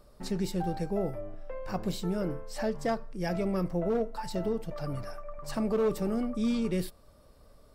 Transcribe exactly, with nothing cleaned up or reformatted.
즐기셔도 되고 바쁘시면 살짝 야경만 보고 가셔도 좋답니다. 참고로 저는 이 레스토랑